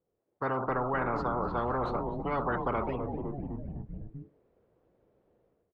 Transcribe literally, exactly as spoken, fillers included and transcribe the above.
Pero, pero buena, sab- sabrosa. Bueno, pues para ti.